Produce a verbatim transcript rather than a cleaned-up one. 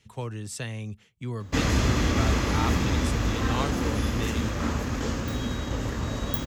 quoted as saying you were a bit about the optics of the inaugural committee.